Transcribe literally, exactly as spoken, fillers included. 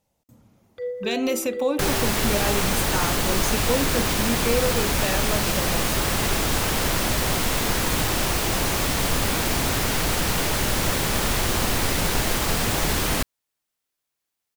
Venne sepolto col funerale di Stato e sepolto al cimitero del Père Lachaise.